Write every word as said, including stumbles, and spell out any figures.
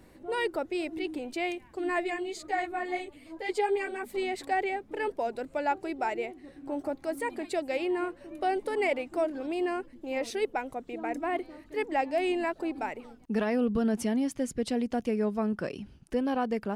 Noi copiii prichincei, cum n-aveam nici caiva lei, degeam i-am afrieșcare prâm poduri pe la cuibare. Cu un cotcoțeacă ce-o găină, pe întuneric ori lumină, nieșui pan copii barbari, drept la găini la cuibare. Graiul bănățean este specialitatea Iovancăi. Tânăra declară